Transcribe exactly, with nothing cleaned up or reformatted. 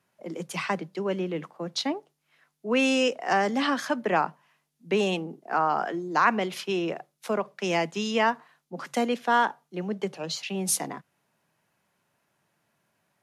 الاتحاد الدولي للكوتشنج، ولها خبرة بين العمل في فرق قيادية مختلفة لمدة عشرين سنة.